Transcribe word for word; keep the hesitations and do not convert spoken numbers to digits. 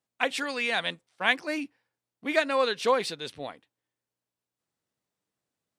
I truly am. And frankly, we got no other choice at this point.